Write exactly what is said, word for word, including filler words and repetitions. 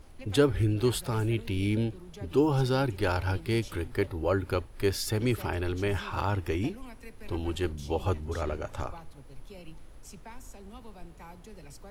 जब हिंदुस्तानी टीम दो हज़ार ग्यारह के क्रिकेट वर्ल्ड कप के सेमीफाइनल में हार गई तो मुझे बहुत बुरा लगा था।